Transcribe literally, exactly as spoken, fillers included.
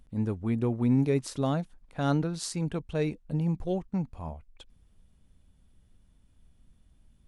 In the widow Wingate's life, candles seem to play an important part.